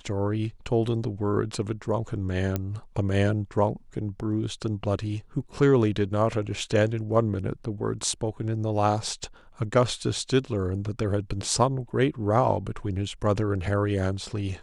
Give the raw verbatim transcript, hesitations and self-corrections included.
story told in the words of a drunken man, a man drunk and bruised and bloody, who clearly did not understand in one minute the words spoken in the last. Augustus did learn that there had been some great row between his brother and Harry Annesley.